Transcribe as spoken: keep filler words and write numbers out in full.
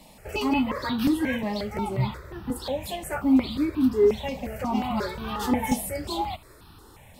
Planning a user-friendly season is also something that you can do from home, and it's a simple